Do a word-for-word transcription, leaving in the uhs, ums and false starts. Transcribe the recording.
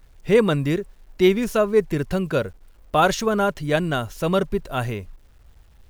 हे मंदिर तेविसावे तीर्थंकर पार्श्वनाथ यांना समर्पित आहे.